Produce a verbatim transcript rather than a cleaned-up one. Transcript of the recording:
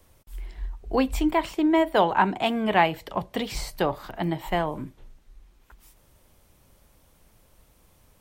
Wyt ti'n gallu meddwl am enghraifft o dristwch yn y ffilm?